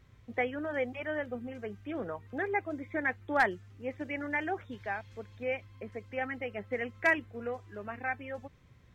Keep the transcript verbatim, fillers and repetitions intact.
treinta y uno de enero del dos mil veintiuno. No es la condición actual, y eso tiene una lógica, porque efectivamente hay que hacer el cálculo lo más rápido posible